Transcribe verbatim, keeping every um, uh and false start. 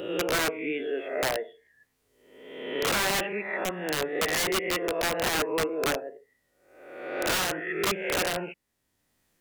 Lord Jesus Christ, as we come now to meditate upon thy holy word, and speak